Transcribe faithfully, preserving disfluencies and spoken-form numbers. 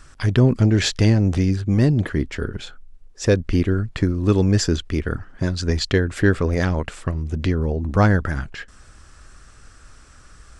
"I don't understand these men creatures," said Peter to little Missus Peter as they stared fearfully out from the dear old briar patch.